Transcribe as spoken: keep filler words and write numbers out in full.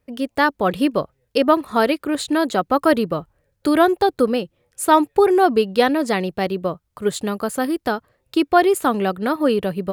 ଗୀତା ପଢ଼ିବ ଏବଂ ହରେ କୃଷ୍ଣ ଜପ କରିବ, ତୁରନ୍ତ ତୁମେ ସମ୍ପୂର୍ଣ୍ଣ ବିଜ୍ଞାନ ଜାଣିପାରିବ କୃଷ୍ଣଙ୍କ ସହିତ କିପରି ସଂଲଗ୍ନ ହୋଇ ରହିବ ।